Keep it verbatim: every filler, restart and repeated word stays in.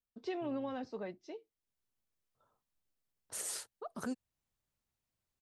팀을 음. 응원할 수가 있지?